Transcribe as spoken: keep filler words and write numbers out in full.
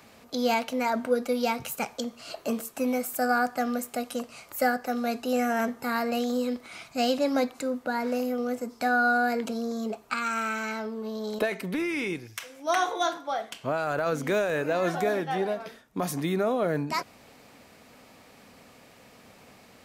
إياك نعبد وإياك نستعين اهدنا الصراط المستقيم صراط الذين أنعمت عليهم غير المغضوب عليهم ولا الضالين آمين. Takbir! Allahu Akbar! Wow, that was good. That was good, Gina. Mohsin, do you know? Or